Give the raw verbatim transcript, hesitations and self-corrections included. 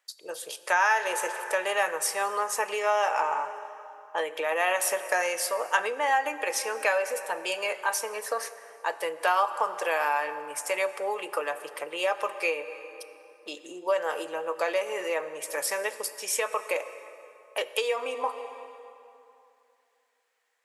los fiscales, el fiscal de la Nación no han salido a, a, a declarar acerca de eso. A mí me da la impresión que a veces también hacen esos atentados contra el Ministerio Público, la Fiscalía, porque, y, y bueno, y los locales de, de Administración de Justicia, porque ellos mismos